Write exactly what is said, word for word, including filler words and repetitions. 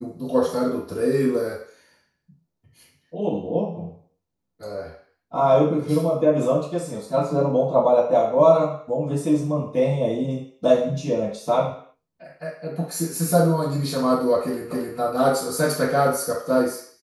não gostaram do trailer. Ô, louco. É. Ah, eu prefiro manter a visão de que assim, os caras fizeram um bom trabalho até agora, vamos ver se eles mantêm aí daí em diante, sabe? É, é porque você sabe um anime chamado aquele, aquele Nanatsu, Os Sete Pecados Capitais?